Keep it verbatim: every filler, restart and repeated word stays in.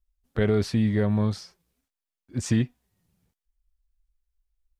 Pero si digamos, sí,